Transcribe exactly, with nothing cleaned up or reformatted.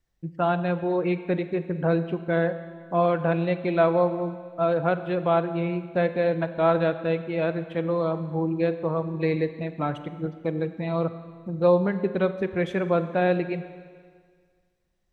इंसान है वो एक तरीके से ढल चुका है। और ढलने के अलावा वो अ, हर ज- बार यही कह कर नकार जाता है कि अरे चलो हम भूल गए तो हम ले लेते हैं, प्लास्टिक यूज कर लेते हैं। और गवर्नमेंट की तरफ से प्रेशर बनता है, लेकिन